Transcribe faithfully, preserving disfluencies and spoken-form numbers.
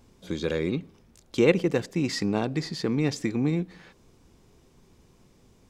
του Ισραήλ και έρχεται αυτή η συνάντηση σε μια στιγμή